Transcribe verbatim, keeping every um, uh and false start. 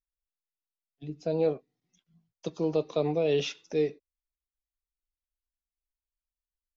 Милиционер тыкылдатканда эшикти